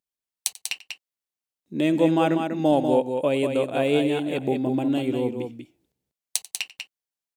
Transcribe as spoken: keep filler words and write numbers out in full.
Nengo mar mogo oidho ahinya e boma ma Nairobi